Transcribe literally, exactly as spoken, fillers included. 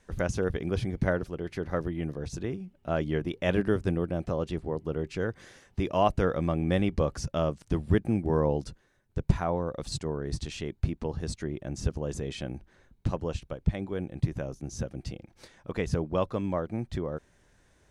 professor of English and Comparative Literature at Harvard University. Uh, you're the editor of the Norton Anthology of World Literature, the author, among many books, of The Written World, The Power of Stories to Shape People, History, and Civilization, published by Penguin in two thousand seventeen. Okay, so welcome, Martin, to our